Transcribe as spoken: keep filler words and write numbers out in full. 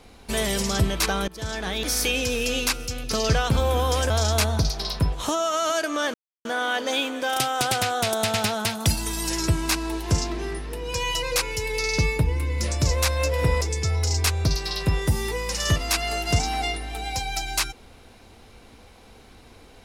मैं मन ता जाना सी थोड़ा होर होर मना लेंदा।